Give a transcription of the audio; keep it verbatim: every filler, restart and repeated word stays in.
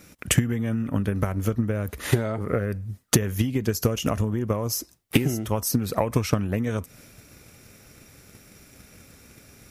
Tübingen und in Baden-Württemberg ja. äh, der Wiege des deutschen Automobilbaus ist hm. trotzdem das Auto schon längere